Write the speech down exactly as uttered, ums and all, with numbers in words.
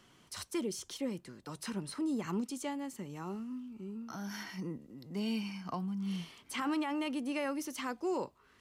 첫째를 시키려 해도 너처럼 손이 야무지지 않아서요. 응. 아, 네, 어머니. 잠은 양락이 네가 여기서 자고